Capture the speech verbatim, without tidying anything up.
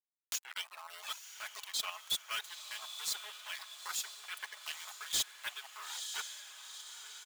Student enrollment, faculty SOMs, budget, and physical plan were significantly increased and improved.